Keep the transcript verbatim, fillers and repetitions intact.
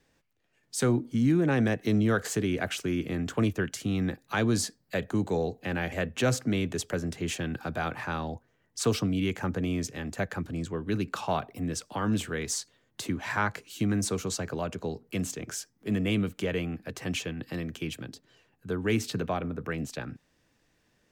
So you and I met in New York City, actually, in twenty thirteen. I was at Google, and I had just made this presentation about how social media companies and tech companies were really caught in this arms race to hack human social psychological instincts in the name of getting attention and engagement, the race to the bottom of the brainstem.